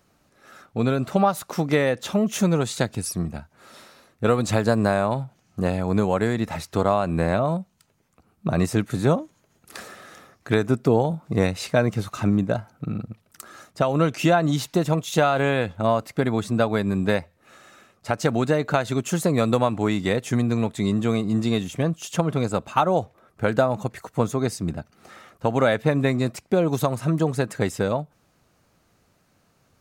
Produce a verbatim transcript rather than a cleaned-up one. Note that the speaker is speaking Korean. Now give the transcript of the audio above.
오늘은 토마스 쿡의 청춘으로 시작했습니다. 여러분 잘 잤나요? 네, 오늘 월요일이 다시 돌아왔네요. 많이 슬프죠? 그래도 또, 예, 시간은 계속 갑니다. 음. 자, 오늘 귀한 이십 대 청취자를, 어, 특별히 모신다고 했는데, 자체 모자이크 하시고 출생 연도만 보이게 주민등록증 인증해, 인증해 주시면 추첨을 통해서 바로 별다방 커피 쿠폰 쏘겠습니다. 더불어 에프엠 댕진 특별 구성 삼 종 세트가 있어요.